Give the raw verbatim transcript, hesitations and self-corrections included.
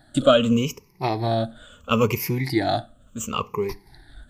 Die Baldi nicht. Aber, aber gefühlt ja. Das ist ein Upgrade.